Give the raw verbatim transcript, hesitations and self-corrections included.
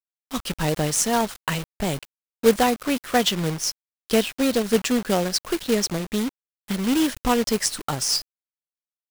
Occupy thyself, I beg, with thy Greek regiments, get rid of the Jew girl as quickly as may be, and leave politics to us.